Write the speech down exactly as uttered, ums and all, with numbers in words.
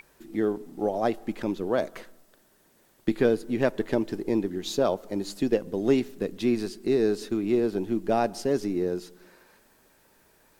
your life becomes a wreck. Because you have to come to the end of yourself, and it's through that belief that Jesus is who he is and who God says he is